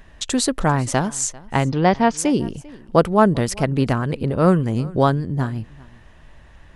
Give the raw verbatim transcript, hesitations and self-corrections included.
to surprise us and let us see what wonders can be done in only one night.